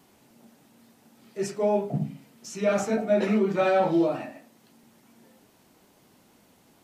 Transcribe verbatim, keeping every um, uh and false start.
इसको सियासत में भी उलझाया हुआ है।